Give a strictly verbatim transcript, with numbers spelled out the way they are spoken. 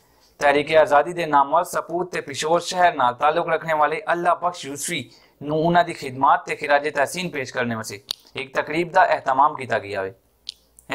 तहरीक आज़ादी के नामवर सपूत ते पिशोर शहर नाल ताल्लुक रखने वाले अल्लाह बख्श यूसुफी नूं उन्हां दी खिदमात ते खिराज तहसीन पेश करने वसे एक तकरीब का एहतमाम किया गया है।